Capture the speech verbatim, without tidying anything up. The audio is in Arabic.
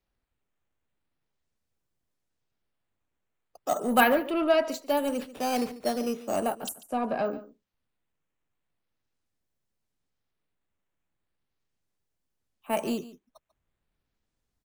وبعدين طول الوقت اشتغلي اشتغلي اشتغلي، فلا صعب قوي. حقيقي.